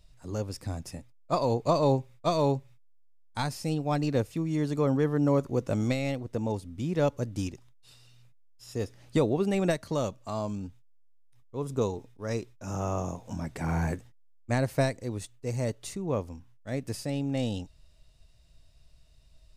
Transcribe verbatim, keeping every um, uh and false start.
I love his content. Uh-oh, uh-oh, uh-oh. I seen Juanita a few years ago in River North with a man with the most beat up Adidas. Sis. Yo, what was the name of that club? Um, Rose Gold, right? Uh, oh my God. Matter of fact, it was they had two of them, right? The same name.